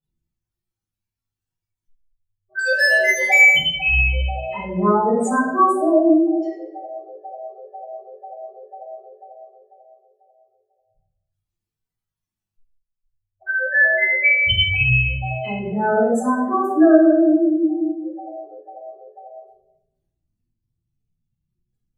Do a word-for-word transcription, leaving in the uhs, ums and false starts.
And now it's half past eight. And now it's half past nine.